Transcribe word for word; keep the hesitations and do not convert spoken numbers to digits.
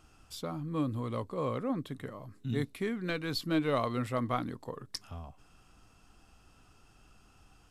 munhåla och öron tycker jag. Mm. Det är kul när det smäller av en champagnekork. Ja.